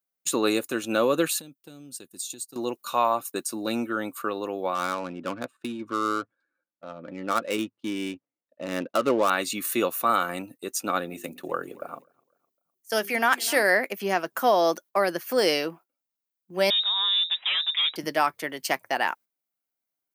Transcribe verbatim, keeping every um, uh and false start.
Usually, if there's no other symptoms, if it's just a little cough that's lingering for a little while and you don't have fever, um, and you're not achy, and otherwise you feel fine, it's not anything to worry about. So if you're not sure if you have a cold or the flu, when to the doctor to check that out?